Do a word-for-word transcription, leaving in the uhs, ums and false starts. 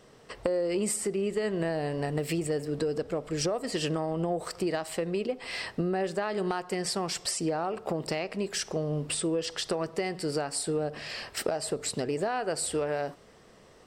Uh, inserida na, na, na vida do, do, da própria jovem, ou seja, não, não o retira à família, mas dá-lhe uma atenção especial com técnicos, com pessoas que estão atentos à sua, à sua personalidade, à sua